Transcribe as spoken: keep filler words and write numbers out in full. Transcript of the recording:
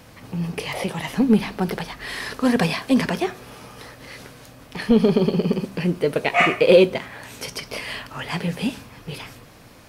¿Qué hace, corazón? Mira, ponte para allá. Corre para allá. Venga, para allá. Vente para acá. Eta. Hola, bebé. Mira.